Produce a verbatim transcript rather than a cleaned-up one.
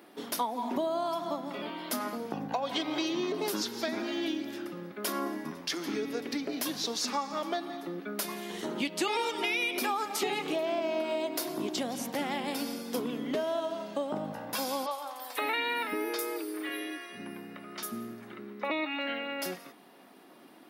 on board. All you need is faith to hear the diesels humming. You don't need no ticket, you just thank the Lord.